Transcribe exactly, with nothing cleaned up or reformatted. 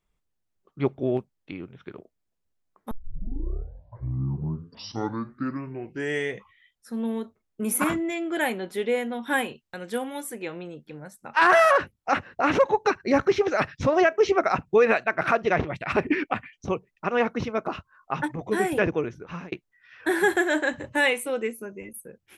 旅行っていうんですけど。されてるので、そのにせんねんぐらいの樹齢の、はい、あの縄文杉を見に行きました。ああ、あそこか、屋久島さん、その屋久島か、あ、ごめんなさい、なんか勘違いしました。あ、そあの屋久島か、あ、僕の行きたいところです。はい。はい、そうです、そうです。